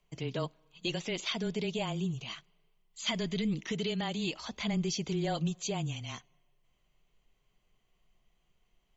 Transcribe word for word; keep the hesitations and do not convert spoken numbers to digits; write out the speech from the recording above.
들도 이것을 사도들에게 알리니라. 사도들은 그들의 말이 허탄한 듯이 들려 믿지 아니하나